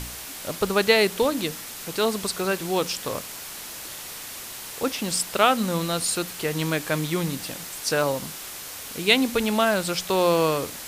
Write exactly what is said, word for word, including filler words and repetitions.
подводя итоги, хотелось бы сказать вот что. Очень странный у нас все-таки аниме-комьюнити в целом. Я не понимаю, за что